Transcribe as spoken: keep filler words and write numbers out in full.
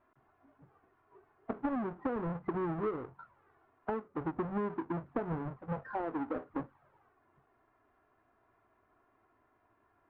Upon returning to New York, Alfred is immediately summoned to McCarty Doctor.